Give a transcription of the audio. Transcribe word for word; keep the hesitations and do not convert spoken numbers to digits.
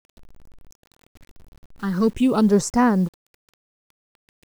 I hope you understand.